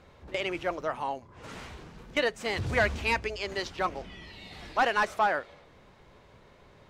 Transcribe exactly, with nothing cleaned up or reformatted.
The enemy jungle, they're home. Get a tent. We are camping in this jungle. Light a nice fire.